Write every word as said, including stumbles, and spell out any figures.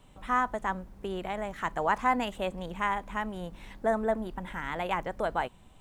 ผ้าประจำปีได้เลยค่ะแต่ว่าถ้าในเคสนี้ถ้าถ้ามีเริ่มเริ่มมีปัญหาอะไรอยากจะตรวจบ่อย